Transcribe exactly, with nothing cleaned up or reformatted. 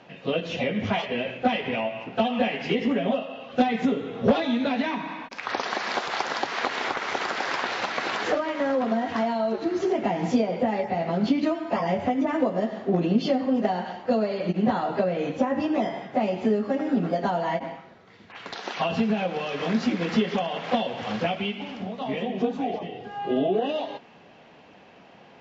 和全派的代表、当代杰出人物，再次欢迎大家。此外呢，我们还要衷心的感谢在百忙之中赶来参加我们武林盛会的各位领导、各位嘉宾们，再一次欢迎你们的到来。好，现在我荣幸的介绍到场嘉宾，原中部五。